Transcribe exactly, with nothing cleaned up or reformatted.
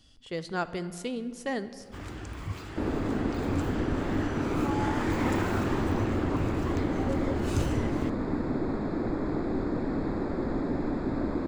She has not been seen since.